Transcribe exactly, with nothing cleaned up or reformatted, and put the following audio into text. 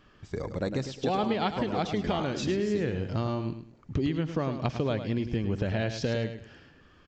feel. But I guess. Well, I mean, I can, I can kind of, yeah, yeah. Um, but even from, I feel like anything with a hashtag,